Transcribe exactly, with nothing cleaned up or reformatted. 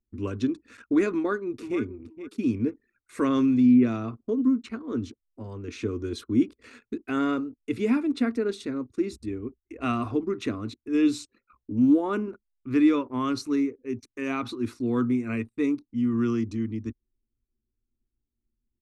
Legend. We have Martin King Keen from the uh, Homebrew Challenge on the show this week. Um, if you haven't checked out his channel, please do. Uh, Homebrew Challenge. There's one video, honestly, it, it absolutely floored me, and I think you really do need to